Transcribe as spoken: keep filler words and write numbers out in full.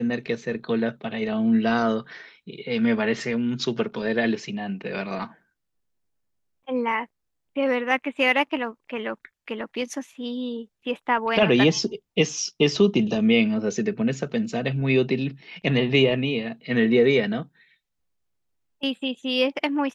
tener que hacer colas para ir a un lado. Y, eh, me parece un superpoder alucinante, de verdad. La, de verdad que sí, ahora que lo, que lo, que lo pienso, sí, sí está bueno Claro, y también. es, es, es útil también, o sea, si te pones a pensar, es muy útil en el día a día, en el día a día, ¿no? Sí, sí, sí, es, es muy